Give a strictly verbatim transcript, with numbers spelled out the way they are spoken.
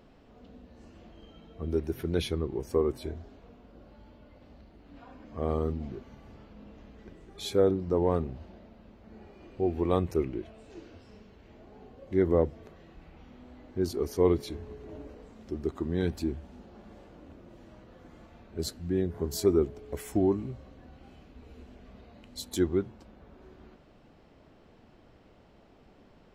and the definition of authority. And shall the one who voluntarily give up his authority to the community is being considered a fool, stupid,